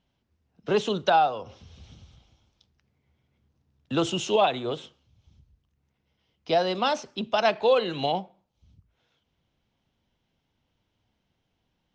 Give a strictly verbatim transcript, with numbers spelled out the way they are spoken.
Resultado: los usuarios que además y para colmo